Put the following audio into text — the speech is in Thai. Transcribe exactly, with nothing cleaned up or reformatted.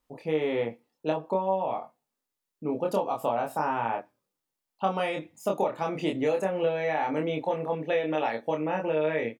โอเค แล้วก็หนูก็จบอักษรศาสตร์ทำไมสะกดคำผิดเยอะจังเลยอ่ะมันมีคนคอมเพลนมาหลายคนมากเลย